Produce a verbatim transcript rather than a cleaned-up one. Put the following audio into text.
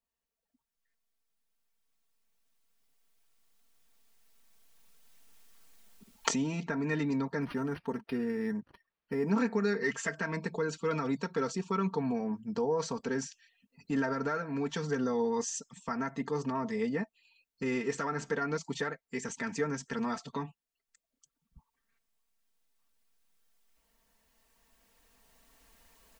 Sí, también eliminó campeones porque eh, no recuerdo exactamente cuáles fueron ahorita, pero sí fueron como dos o tres. Y la verdad, muchos de los fanáticos, ¿no? De ella eh, estaban esperando escuchar esas canciones, pero no las tocó.